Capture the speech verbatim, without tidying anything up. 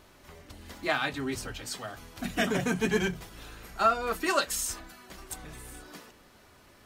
Yeah, I do research, I swear. uh, Felix.